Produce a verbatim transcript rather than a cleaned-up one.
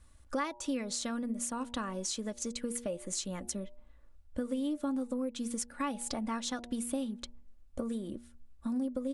Glad tears shone in the soft eyes she lifted to his face as she answered, "Believe on the Lord Jesus Christ, and thou shalt be saved. Believe, only believe."